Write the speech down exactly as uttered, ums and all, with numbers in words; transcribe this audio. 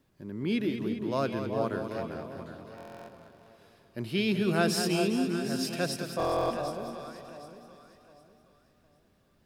And immediately blood and water came out. And he who has seen has testified.